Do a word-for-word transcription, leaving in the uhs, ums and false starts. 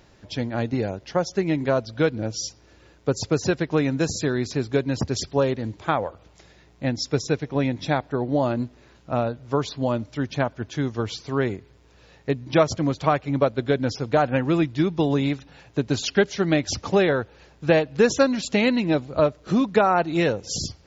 idea, trusting in God's goodness, but specifically in this series, His goodness displayed in power. And specifically in chapter one, uh, verse one through chapter two, verse three. It, Justin was talking about the goodness of God. And I really do believe that the Scripture makes clear that this understanding of, of who God is,